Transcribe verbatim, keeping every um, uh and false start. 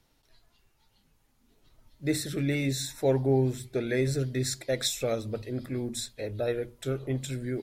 This release forgoes the Laserdisc extras but includes a director interview.